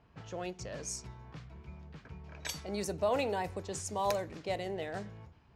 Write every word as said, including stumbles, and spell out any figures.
joint is. And use a boning knife, which is smaller, to get in there.